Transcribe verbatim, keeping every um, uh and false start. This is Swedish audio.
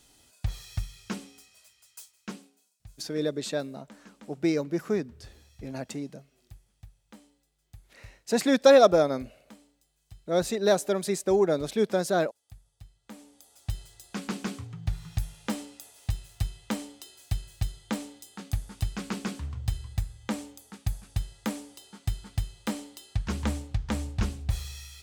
Så vill jag bekänna och be om beskydd i den här tiden. Sen slutar hela bönen. Jag läste de sista orden. Då slutar den så här.